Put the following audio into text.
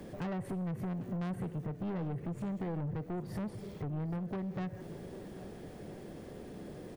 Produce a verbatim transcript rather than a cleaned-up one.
a la asignación más equitativa y eficiente de los recursos, teniendo en cuenta